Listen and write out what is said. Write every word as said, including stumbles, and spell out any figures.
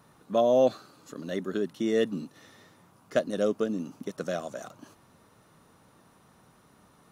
ball from a neighborhood kid and cutting it open and get the valve out.